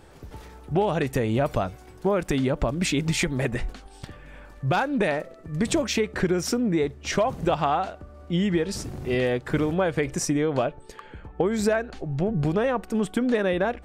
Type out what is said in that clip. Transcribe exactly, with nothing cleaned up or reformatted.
bu haritayı yapan, bu haritayı yapan bir şey düşünmedi. Ben de birçok şey kırılsın diye çok daha iyi bir e, kırılma efekti silahı var. O yüzden bu buna yaptığımız tüm deneyler